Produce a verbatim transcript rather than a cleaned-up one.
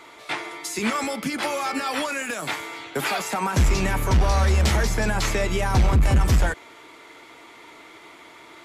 See, normal people, I'm not one of them. The first time I seen that Ferrari in person, I said, yeah, I want that, I'm certain.